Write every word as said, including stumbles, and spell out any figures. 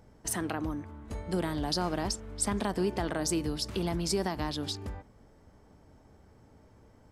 Sant Ramon. Durant les obres s'han reduït els residus i l'emissió de gasos.